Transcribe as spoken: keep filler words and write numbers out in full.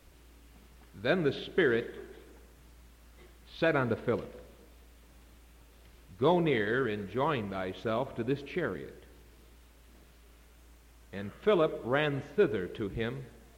Then the Spirit said unto Philip, Go near and join thyself to this chariot. And Philip ran thither to him,